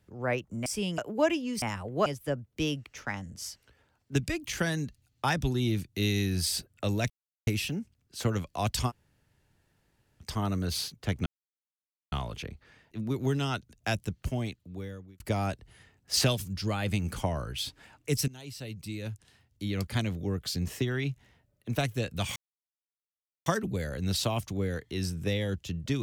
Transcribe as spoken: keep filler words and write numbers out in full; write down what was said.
right now. Seeing what do you see now? What is the big trends? The big trend, I believe, is electrification, sort of auto- autonomous technology. We're not at the point where we've got self-driving cars. It's a nice idea, you know, kind of works in theory. In fact, the, the hardware and the software is there to do